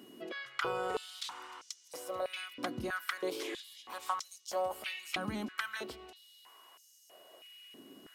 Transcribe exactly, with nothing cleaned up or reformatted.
Uh, some love I can't finish. My family don't finish. I read privilege.